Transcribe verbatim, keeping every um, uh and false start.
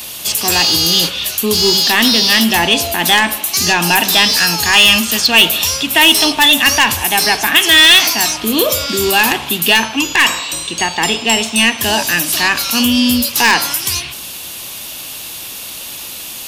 Sekolah ini hubungkan dengan garis pada gambar dan angka yang sesuai. Kita hitung paling atas, ada berapa anak? Satu, dua, tiga, empat. Kita tarik garisnya ke angka empat.